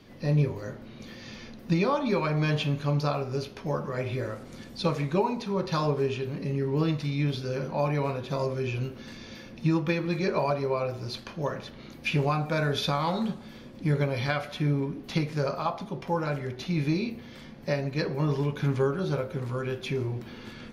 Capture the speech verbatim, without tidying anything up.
anywhere. The audio I mentioned comes out of this port right here. So if you're going to a television and you're willing to use the audio on a television, you'll be able to get audio out of this port. If you want better sound, you're going to have to take the optical port out of your T V and get one of the little converters that'll convert it to